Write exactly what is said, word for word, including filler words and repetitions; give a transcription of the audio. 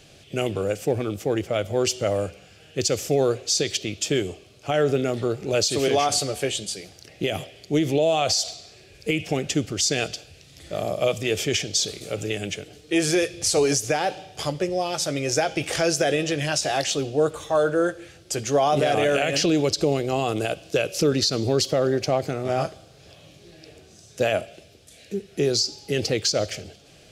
number at four hundred forty-five horsepower. It's a four sixty-two. Higher the number, less efficient. So we lost some efficiency. Yeah, we've lost eight point two percent uh, of the efficiency of the engine. Is it, so is that pumping loss? I mean, is that because that engine has to actually work harder to draw that yeah, air actually in? What's going on, that, that thirty-some horsepower you're talking about, uh-huh. that is intake suction.